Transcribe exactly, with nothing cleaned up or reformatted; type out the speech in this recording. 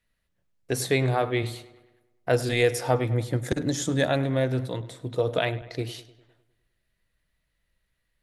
Deswegen habe ich, also jetzt habe ich mich im Fitnessstudio angemeldet und tu dort eigentlich